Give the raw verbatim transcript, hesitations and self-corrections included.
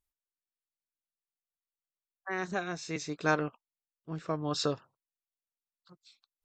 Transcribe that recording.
Ajá, sí, sí, claro. Muy famoso.